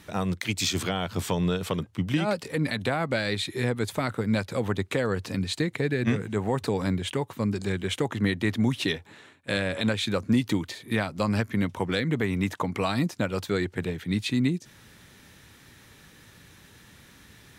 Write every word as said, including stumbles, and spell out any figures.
aan kritische vragen van, uh, van het publiek. Ja, en, en daarbij hebben we het vaak net over de carrot en de stick. Hè, de, hm. de, de wortel en de stok. Want de, de, de stok is meer dit moet je. Uh, en als je dat niet doet, ja, dan heb je een probleem. Dan ben je niet compliant. Nou, dat wil je per definitie niet.